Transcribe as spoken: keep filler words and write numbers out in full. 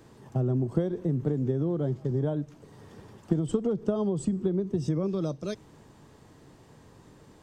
a la mujer emprendedora en general, que nosotros estábamos simplemente llevando a la práctica